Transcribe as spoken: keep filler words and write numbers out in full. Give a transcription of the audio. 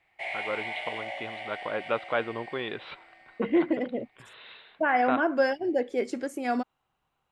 Agora a gente falou em termos da qual, das quais eu não conheço. Tá, é Tá. uma banda que, tipo assim, é uma